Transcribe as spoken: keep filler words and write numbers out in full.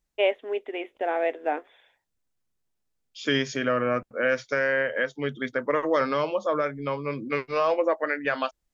que es muy triste, la verdad. Sí, sí, la verdad, este es muy triste, pero bueno, no vamos a hablar, no, no, no no vamos a poner ya más